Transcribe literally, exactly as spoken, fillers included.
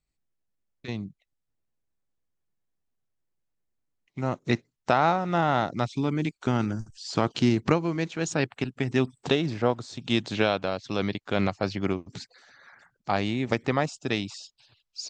Sim. Não, ele tá na, na Sul-Americana, só que provavelmente vai sair, porque ele perdeu três jogos seguidos já da Sul-Americana na fase de grupos. Aí vai ter mais três.